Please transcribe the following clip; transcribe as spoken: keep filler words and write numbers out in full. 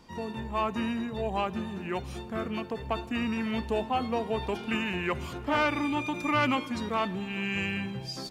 Addio, addio, pernoto pattini, muto allo rotoplio, pernoto treno ti sramis.